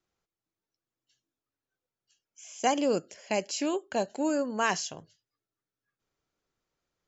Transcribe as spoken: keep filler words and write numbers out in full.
салют хочу какую машу